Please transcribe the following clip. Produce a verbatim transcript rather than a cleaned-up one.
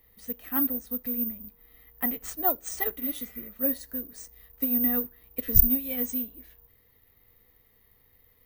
The candles were gleaming, and it smelt so deliciously of roast goose, for you know it was New Year's Eve.